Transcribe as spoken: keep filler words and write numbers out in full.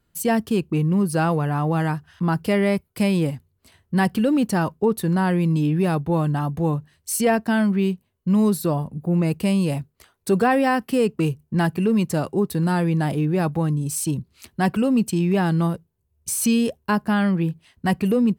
si aka ekpe n'ụzọ awara awara Makerere-Kanye na kilomita otu narị na iri abụọ na abụọ si aka nri n'ụzọ Gume-Kanye, tụgharịa aka ekpe na kilomita otu narị na iri abụọ na isii na kilomita iri anọ si aka nri na kilomita